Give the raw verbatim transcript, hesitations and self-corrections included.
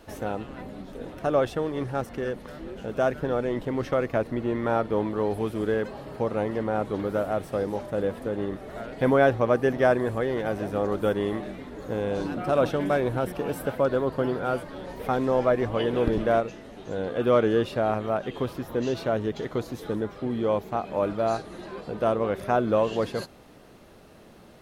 تلاشمون این هست که در کنار اینکه مشارکت میدیم مردم رو، حضور پررنگ مردم رو در عرصه‌های مختلف داریم، حمایت ها و دلگرمی های این عزیزان رو داریم، تلاشمون بر این هست که استفاده بکنیم از فناوری های نوین در اداره شهر و اکوسیستم شهر یک اکوسیستم پویا، فعال و در واقع خلاق باشه.